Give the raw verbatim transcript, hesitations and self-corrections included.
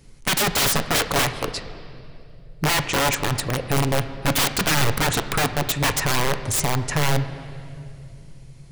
But it doesn't look like it. Lord George went away early. I talked about a good appointment to retire at the same time.